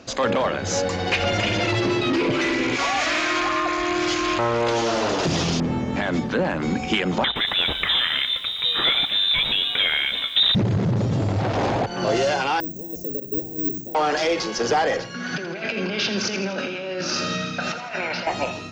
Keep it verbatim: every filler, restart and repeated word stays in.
For Doris. And then he invited... Oh, yeah, and I'm... Foreign agents, is that it? The recognition signal is...